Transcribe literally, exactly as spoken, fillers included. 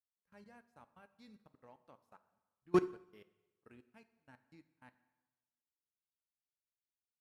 ทายาทสามารถยื่นคำร้องต่อศาลด้วยตนเองหรือให้ทนายยื่นให้